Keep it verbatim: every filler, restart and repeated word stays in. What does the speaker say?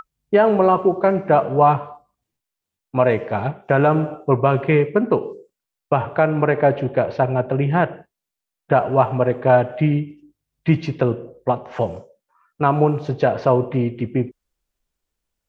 yang melakukan dakwah mereka dalam berbagai bentuk. Bahkan mereka juga sangat terlihat dakwah mereka di digital platform. Namun sejak Saudi dipimpin